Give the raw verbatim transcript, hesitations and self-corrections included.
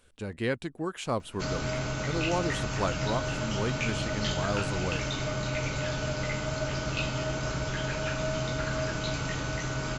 Gigantic workshops were built, and a water supply brought from Lake Michigan miles away.